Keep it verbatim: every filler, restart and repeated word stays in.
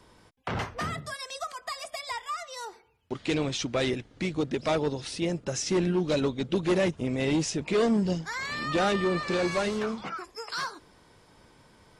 ¡Ah, tu enemigo mortal está en la radio! ¿Por qué no me chupáis el pico? Te pago doscientas, cien lucas, lo que tú queráis. Y me dice, ¿qué onda? Ah. Ya, yo entré al baño.